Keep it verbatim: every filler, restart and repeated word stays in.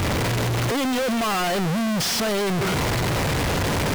in your mind, he's saying,